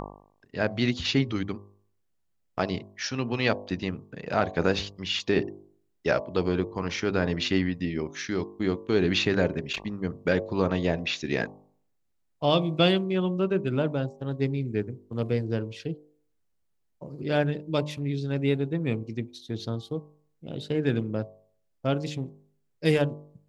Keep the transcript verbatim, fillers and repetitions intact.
Ya bir iki şey duydum. Hani şunu bunu yap dediğim e, arkadaş gitmiş işte, ya bu da böyle konuşuyor da hani bir şey bildiği yok, şu yok, bu yok, böyle bir şeyler demiş. Bilmiyorum, belki kulağına gelmiştir yani. Abi benim yanımda dediler, ben sana demeyeyim dedim. Buna benzer bir şey. Yani bak, şimdi yüzüne diye de demiyorum, gidip istiyorsan sor. Ya şey dedim ben. Kardeşim, eğer